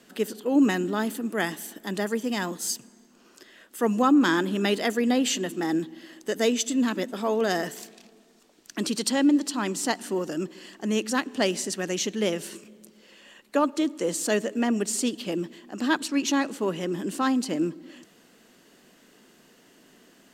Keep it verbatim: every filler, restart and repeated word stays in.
gives all men life and breath and everything else. From one man he made every nation of men, that they should inhabit the whole earth. And he determined the time set for them and the exact places where they should live. God did this so that men would seek him and perhaps reach out for him and find him.